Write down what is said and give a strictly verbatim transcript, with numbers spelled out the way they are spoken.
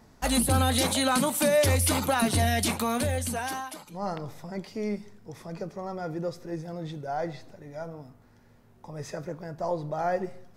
Adiciona a gente lá no Face pra gente conversar. Mano, o funk, o funk entrou na minha vida aos treze anos de idade, tá ligado, mano? Comecei a frequentar os bailes,